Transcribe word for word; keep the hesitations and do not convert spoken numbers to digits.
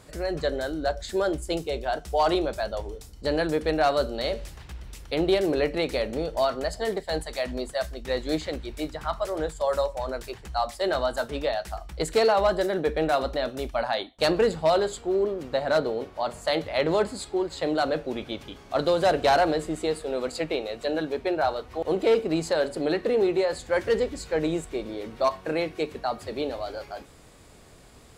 General Lakshman Singh के घर पौड़ी में पैदा हुए। जनरल बिपिन रावत ने इंडियन मिलिट्री एकेडमी और नेशनल डिफेंस एकेडमी से अपनी ग्रेजुएशन की थी, जहां पर उन्हें सॉर्ड ऑफ ऑनर के खिताब से नवाजा भी गया था। इसके अलावा जनरल बिपिन रावत ने अपनी पढ़ाई कैम्ब्रिज हॉल स्कूल देहरादून और सेंट एडवर्ड्स स्कूल शिमला में पूरी की थी और दो हज़ार ग्यारह में सीसीएस यूनिवर्सिटी ने जनरल बिपिन रावत को उनके एक research military media strategic studies के लिए डॉक्टरेट के खिताब से भी नवाजा था।